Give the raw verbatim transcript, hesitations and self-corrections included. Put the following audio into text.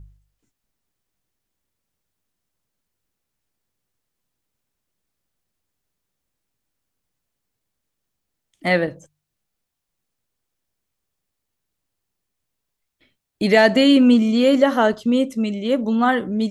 Evet. İrade-i milliye ile hakimiyet milliye, bunlar